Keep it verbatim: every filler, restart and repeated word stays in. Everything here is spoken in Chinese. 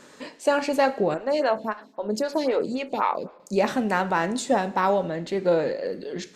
像是在国内的话，我们就算有医保，也很难完全把我们这个呃